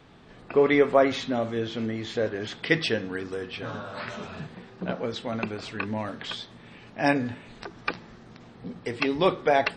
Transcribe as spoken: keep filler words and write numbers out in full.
Gaudiya Vaishnavism, he said, is kitchen religion. That was one of his remarks. And if you look back